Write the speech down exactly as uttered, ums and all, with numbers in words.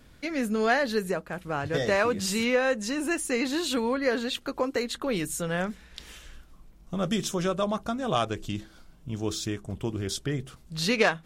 Não é, Gesiel Carvalho? É Até isso. O dia dezesseis de julho, e a gente fica contente com isso, né? Ana Bitts, vou já dar uma canelada aqui em você, com todo respeito. Diga!